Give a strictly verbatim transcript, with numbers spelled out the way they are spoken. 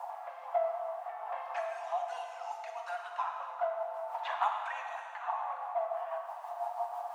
ලෝකෙම දන්න තරම ජනප්‍රිය ගායිකාවක්.